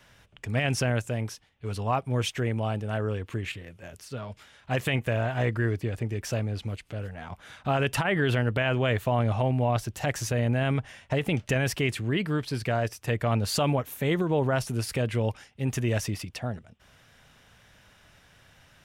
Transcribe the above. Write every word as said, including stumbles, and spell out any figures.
command center things. It was a lot more streamlined, and I really appreciated that. So I think that I agree with you. I think the excitement is much better now. Uh, the Tigers are in a bad way following a home loss to Texas A and M. How do you think Dennis Gates regroups his guys to take on the somewhat favorable rest of the schedule into the S E C tournament?